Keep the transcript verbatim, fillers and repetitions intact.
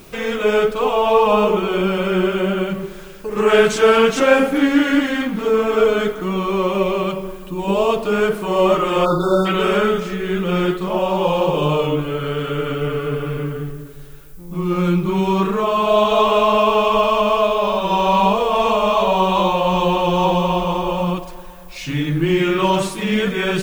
Cel ce vindecă, toate fără de legile tale. Îndurat și milostiv este